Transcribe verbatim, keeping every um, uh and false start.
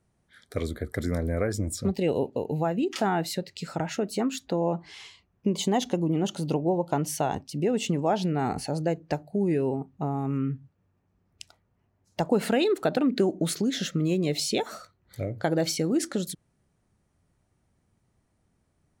Это разве какая-то кардинальная разница? Смотри, в Авито все-таки хорошо тем, что ты начинаешь как бы немножко с другого конца. Тебе очень важно создать такую, эм, такой фрейм, в котором ты услышишь мнение всех, да. Когда все выскажутся.